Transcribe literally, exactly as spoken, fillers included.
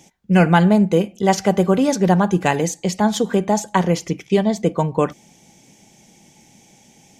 Normalmente, las categorías gramaticales están sujetas a restricciones de concordancia.